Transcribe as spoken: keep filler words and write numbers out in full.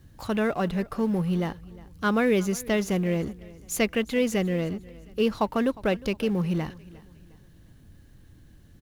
খনৰ অধ্যক্ষও মহিলা, আমাৰ ৰেজিষ্ট্ৰাৰ জেনেৰেল, ছেক্ৰেটাৰী জেনেৰেল, এই সকলোক প্ৰত্যেকেই মহিলা।